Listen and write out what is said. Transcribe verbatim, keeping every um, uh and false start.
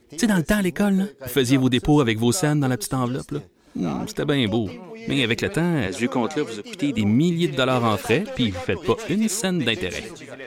Tu sais, dans le temps à l'école, là, vous faisiez vos dépôts avec vos scènes dans la petite enveloppe, là. Mmh, c'était bien beau. Mais avec le temps, à ce vieux compte-là vous a coûté des milliers de dollars en frais, puis vous ne faites pas une scène d'intérêt.